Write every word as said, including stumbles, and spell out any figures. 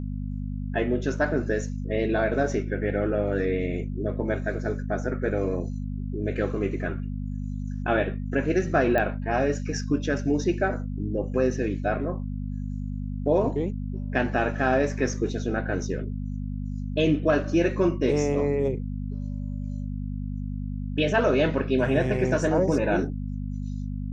Hay muchos tacos, entonces eh, la verdad sí, prefiero lo de no comer tacos al pastor, pero me quedo con mi picante. A ver, ¿prefieres bailar cada vez que escuchas música? No puedes evitarlo. ¿Ok? O cantar cada vez que escuchas una canción. En cualquier contexto. Eh, Piénsalo bien, porque imagínate que eh, estás en un ¿Sabes qué? funeral.